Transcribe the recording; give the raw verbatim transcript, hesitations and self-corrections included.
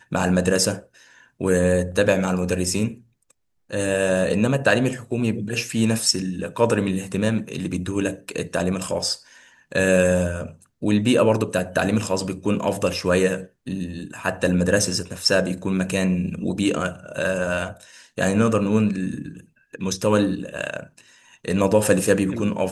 مع المدرسة وتتابع مع المدرسين. آه، انما التعليم الحكومي مبيبقاش فيه نفس القدر من الاهتمام اللي بيديهولك التعليم الخاص. آه، والبيئة برضو بتاعت التعليم الخاص بتكون افضل شوية، ال- حتى المدرسة ذات نفسها بيكون مكان وبيئة، آه، يعني نقدر نقول مستوى ال- آه، النظافة اللي فيها بيكون